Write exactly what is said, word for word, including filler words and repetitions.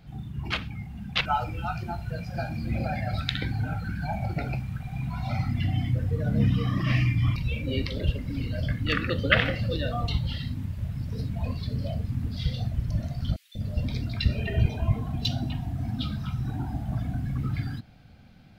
ये तो शब्द मिला ये भी तो खुदा हो जाता है।